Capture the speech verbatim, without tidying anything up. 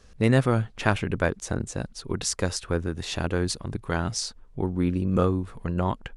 They never chattered about sunsets or discussed whether the shadows on the grass were really mauve or not.